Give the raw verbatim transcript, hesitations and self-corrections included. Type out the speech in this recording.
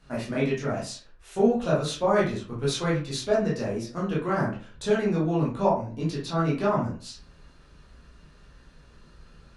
I've made a dress. Four clever spiders were persuaded to spend the days underground, turning the wool and cotton into tiny garments.